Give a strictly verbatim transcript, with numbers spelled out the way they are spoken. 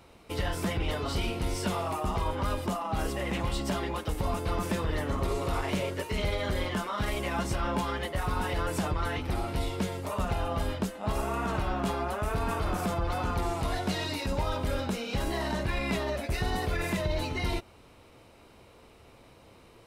Just leave me alone. She saw all my flaws, baby, won't you tell me what the fuck I'm doing wrong? I hate the feeling of my doubts, I wanna die on my couch.